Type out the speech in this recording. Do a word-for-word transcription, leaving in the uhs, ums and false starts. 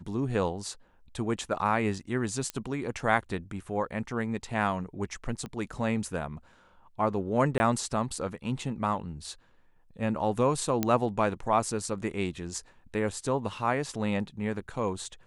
blue hills, to which the eye is irresistibly attracted before entering the town which principally claims them, are the worn-down stumps of ancient mountains, and although so leveled by the process of the ages, they are still the highest land near the coast